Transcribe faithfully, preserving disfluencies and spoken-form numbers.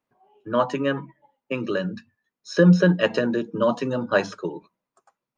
Nottingham, England, Simpson attended Nottingham High School.